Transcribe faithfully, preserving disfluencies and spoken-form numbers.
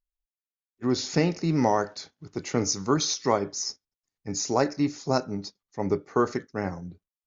It was faintly marked with the transverse stripes and slightly flattened from the perfect round.